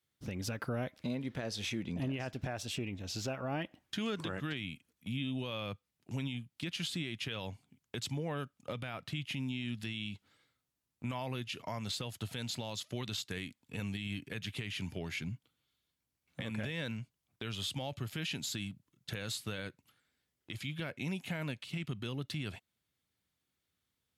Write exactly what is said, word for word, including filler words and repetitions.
thing. Is that correct? And you pass a shooting test. And you have to pass a shooting test. Is that right? To a correct. degree, you uh, when you get your C H L, it's more about teaching you the knowledge on the self-defense laws for the state in the education portion. And okay. then there's a small proficiency test that if you got any kind of capability of